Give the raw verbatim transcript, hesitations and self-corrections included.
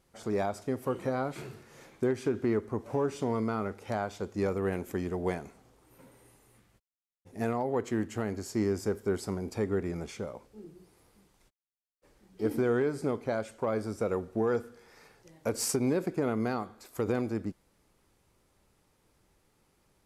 actually asking for cash, there should be a proportional amount of cash at the other end for you to win. And all what you're trying to see is if there's some integrity in the show. If there is no cash prizes that are worth a significant amount for them to be